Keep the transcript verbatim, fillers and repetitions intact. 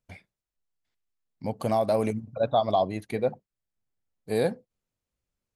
ممكن اقعد اول يومين ثلاثه اعمل عبيط كده. ايه؟